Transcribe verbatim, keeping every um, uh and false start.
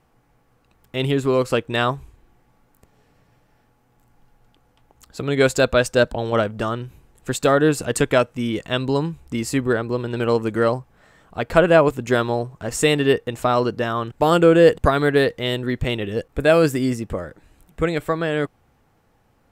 And here's what it looks like now. So I'm going to go step by step on what I've done. For starters, I took out the emblem, the Subaru emblem in the middle of the grill. I cut it out with the Dremel, I sanded it and filed it down, bondoed it, primered it, and repainted it. But that was the easy part. Putting it front end